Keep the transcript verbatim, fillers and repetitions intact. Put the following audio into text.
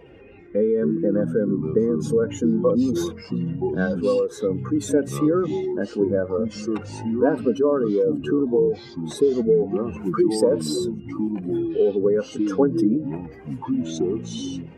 A M and F M band selection buttons, as well as some presets here. Actually, we have a vast majority of tunable, savable presets, all the way up to twenty.